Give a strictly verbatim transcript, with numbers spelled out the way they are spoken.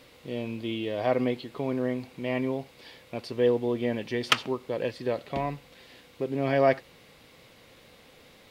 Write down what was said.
in the uh, How to Make Your Coin Ring manual. That's available again at jasonswork dot etsy dot com. Let me know how you like it.